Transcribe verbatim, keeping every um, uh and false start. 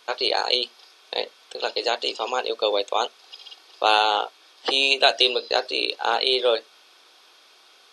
giá trị a i. Đấy, tức là cái giá trị format yêu cầu bài toán. Và khi đã tìm được giá trị a i rồi